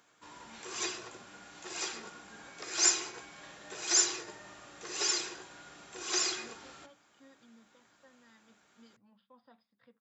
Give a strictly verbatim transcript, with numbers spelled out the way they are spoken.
Le fait qu'une personne, mais, mais bon, je pense que c'est très